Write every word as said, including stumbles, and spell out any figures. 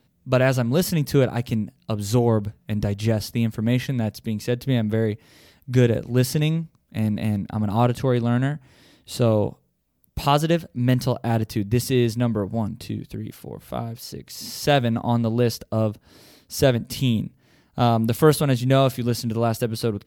But as I'm listening to it, I can absorb and digest the information that's being said to me. I'm very good at listening, and, and I'm an auditory learner. So positive mental attitude. This is number one, two, three, four, five, six, seven on the list of seventeen. Um, the first one, as you know, if you listened to the last episode with